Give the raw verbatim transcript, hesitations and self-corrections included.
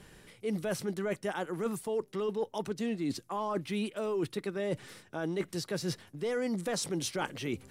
Investment Director at Riverfort Global Opportunities, R G O. Ticker there. Uh, Nick discusses their investment strategy.